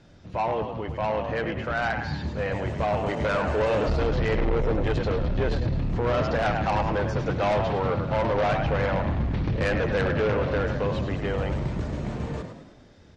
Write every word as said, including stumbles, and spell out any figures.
Followed, we followed heavy tracks, and we followed, we found blood associated with them, just to, just for us to have confidence that the dogs were on the right trail and that they were doing what they were supposed to be doing.